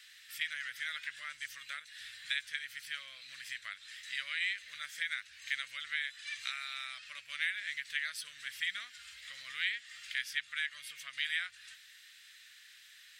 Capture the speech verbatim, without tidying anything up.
vecinos y vecinas los que puedan disfrutar de este edificio municipal. Y hoy una cena que nos vuelve a proponer, en este caso un vecino como Luis, que siempre con su familia